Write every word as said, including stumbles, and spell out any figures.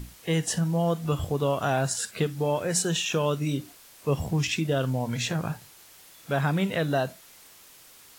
اعتماد به خدا است که باعث شادی و خوشی در ما می شود. به همین علت